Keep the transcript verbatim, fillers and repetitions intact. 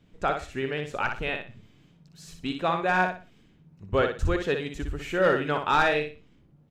TikTok streaming, so I can't speak on that. But Twitch and YouTube for sure. You know, I